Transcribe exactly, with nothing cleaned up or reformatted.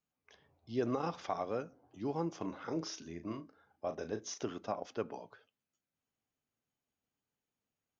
Ihr Nachfahre Johann von Hanxleden war der letzte Ritter auf der Burg.